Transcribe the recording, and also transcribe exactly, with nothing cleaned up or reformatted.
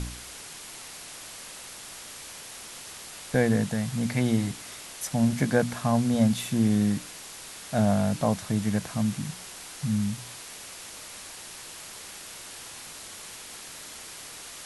对对对，你可以从这个汤面去呃倒推这个汤底。嗯。